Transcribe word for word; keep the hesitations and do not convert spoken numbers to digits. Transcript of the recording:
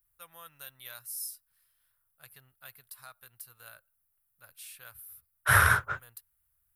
someone, then yes, I can I could tap into that that chef mentality.